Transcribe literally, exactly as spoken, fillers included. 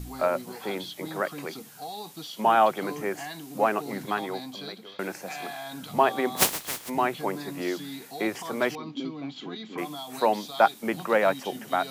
uh, the scene incorrectly. My argument is, why not use manual and make your own assessment? My, the important thing from my point of view is to measure from that mid-grey I talked about.